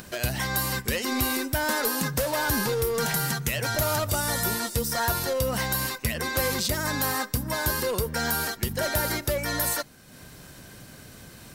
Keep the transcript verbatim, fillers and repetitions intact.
Vem me dar o teu amor, quero provar do teu sabor, quero beijar na tua boca, me entregar de bem nessa